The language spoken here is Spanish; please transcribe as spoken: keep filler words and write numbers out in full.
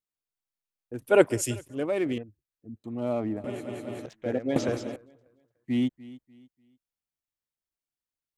Espero que sí, le va a ir bien en tu nueva vida. Esperemos eso. Sí.